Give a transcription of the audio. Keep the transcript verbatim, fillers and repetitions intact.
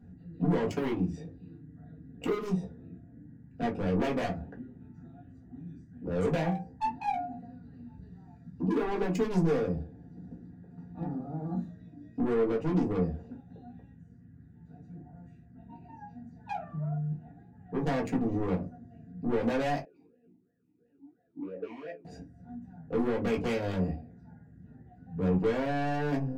No trees. Trees? Okay, lay down. Lay down. You don't want no trees there. Uh, you don't want no trees there. What kind of trees you want? You want none of that? You want that? Or you want bacon? Bacon?